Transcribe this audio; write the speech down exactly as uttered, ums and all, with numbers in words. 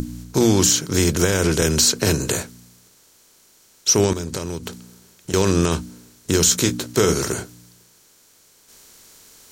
Hus vid världens ände. Suomentanut Jonna Joskit Pöyrö.